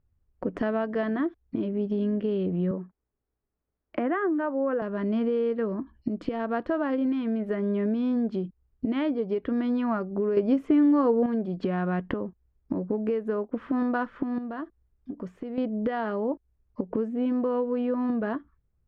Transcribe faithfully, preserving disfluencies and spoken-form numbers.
kutabagana n'ebiringa ebyo. Era nga bw'olaba ne leero nti abato balina emizannyo mingi n'egyo gye tumenye waggulu egisinga obungi gy'abato, okugeza okufumbafumba, okusibiddaawo, okuzimba obuyumba,